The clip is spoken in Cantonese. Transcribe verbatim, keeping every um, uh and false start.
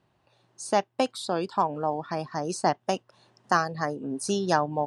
石壁水塘路係喺石壁，但係唔知有冇